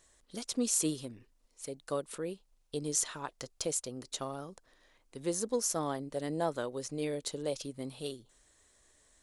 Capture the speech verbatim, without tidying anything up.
"Let me see him," said Godfrey, in his heart detesting the child, the visible sign that another was nearer to Letty than he.